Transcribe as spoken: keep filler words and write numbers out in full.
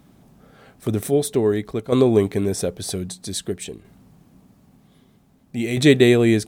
For the full story, click on the link in this episode's description. The A J Daily is